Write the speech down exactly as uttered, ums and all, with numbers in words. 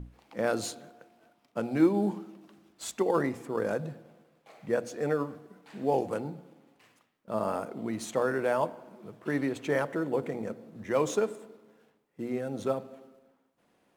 As a new story thread gets interwoven, uh, we started out the previous chapter looking at Joseph. He ends up